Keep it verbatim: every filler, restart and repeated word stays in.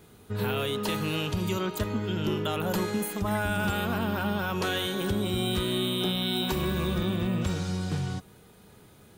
Hơi chừng vô chất đó là rút xóa mây